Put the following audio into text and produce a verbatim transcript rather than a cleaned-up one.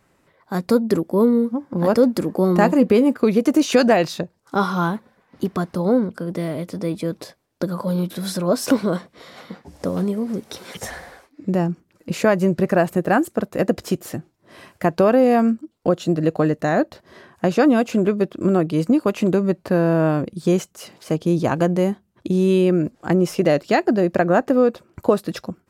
а тот другому, вот. а тот другому. Так репейник уедет еще дальше. Ага. И потом, когда это дойдет до какого-нибудь взрослого, то он его выкинет. Да. Еще один прекрасный транспорт — это птицы, которые очень далеко летают. А еще они очень любят, многие из них очень любят э, есть всякие ягоды. И они съедают ягоду и проглатывают косточку.